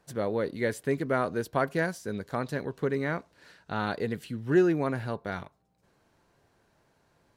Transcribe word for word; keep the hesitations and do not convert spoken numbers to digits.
about what you guys think about this podcast and the content we're putting out. Uh, and if you really want to help out,